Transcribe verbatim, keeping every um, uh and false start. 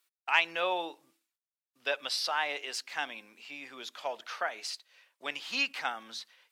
I know that Messiah is coming, he who is called Christ. When he comes,